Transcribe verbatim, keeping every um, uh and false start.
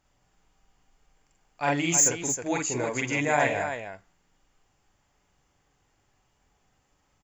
алиса тупотина выделяя